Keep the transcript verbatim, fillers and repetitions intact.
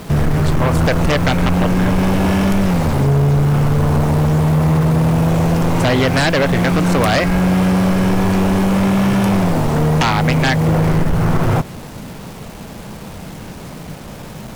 โชว์สเต็ปเทพการขับรถนะครับใจเย็นนะเดี๋ยวก็ถึงนะคนสวยป่าไม่น่ากลัว